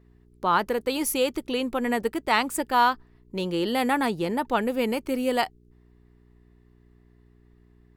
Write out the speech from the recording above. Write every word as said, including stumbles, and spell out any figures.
பாத்திரத்தையும் சேத்து clean பண்ணுனதுக்கு thanks அக்கா. நீங்க இல்லன்னா நான் என்ன பண்ணுவேன்னே தெரியல.